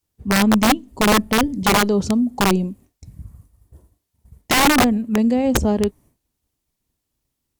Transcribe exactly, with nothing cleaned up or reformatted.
வாந்தி, குமட்டல், ஜலதோஷம் குறையும். தேனுடன் வெங்காய சாறு